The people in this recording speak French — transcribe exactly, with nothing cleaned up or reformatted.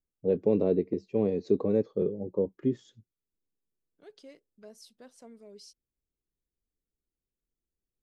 répondre à des questions et se connaître euh, encore plus. Ok, bah super, ça me va aussi.